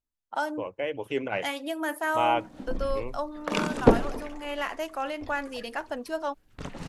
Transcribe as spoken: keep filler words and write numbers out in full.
Ờ, của cái bộ phim này. ê, nhưng mà sao mà từ từ ừ, ông ờ, nói nội dung nghe lạ thế, có liên quan gì đến các phần trước không?